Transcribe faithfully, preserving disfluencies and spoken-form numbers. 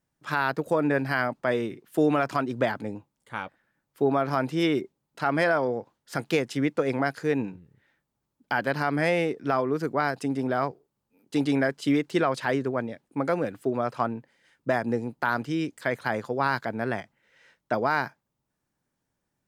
พาทุกคนเดินทางไปฟูลมาราธอนอีกแบบนึงครับฟูลมาราธอนที่ทำให้เราสังเกตชีวิตตัวเองมากขึ้นอาจจะทำให้เรารู้สึกว่าจริงๆแล้วจริงๆแล้วชีวิตที่เราใช้อยู่ทุกวันเนี่ยมันก็เหมือนฟูลมาราธอนแบบนึงตามที่ใครๆเขาว่ากันนั่นแหละแต่ว่า